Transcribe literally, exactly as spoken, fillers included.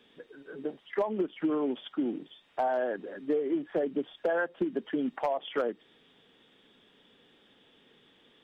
the strongest rural schools. Uh, there is a disparity between pass rates